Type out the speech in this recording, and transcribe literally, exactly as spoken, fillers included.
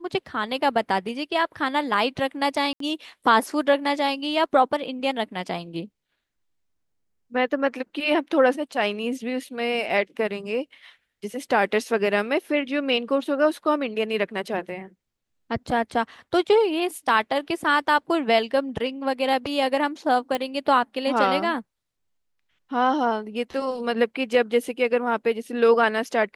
मुझे खाने का बता दीजिए कि आप खाना लाइट रखना चाहेंगी, फास्ट फूड रखना चाहेंगी या प्रॉपर इंडियन रखना चाहेंगी। मैं तो मतलब कि हम थोड़ा सा चाइनीज भी उसमें ऐड करेंगे, जैसे स्टार्टर्स वगैरह में। फिर जो मेन कोर्स होगा उसको हम इंडियन ही रखना चाहते हैं। अच्छा अच्छा। तो जो ये स्टार्टर के साथ आपको वेलकम ड्रिंक वगैरह भी अगर हम सर्व करेंगे तो आपके लिए हाँ चलेगा। हाँ हाँ, ये तो मतलब कि जब जैसे कि अगर वहाँ पे जैसे लोग आना स्टार्ट